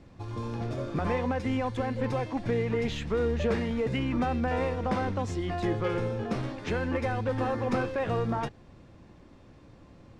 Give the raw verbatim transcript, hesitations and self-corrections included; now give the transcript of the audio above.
Ma mère m'a dit Antoine, fais-toi couper les cheveux. Je lui ai dit ma mère, dans vingt ans si tu veux, je ne les garde pas pour me faire remarquer.